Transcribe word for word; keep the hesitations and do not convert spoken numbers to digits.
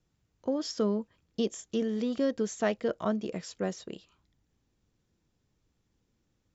also it's illegal to cycle on the expressway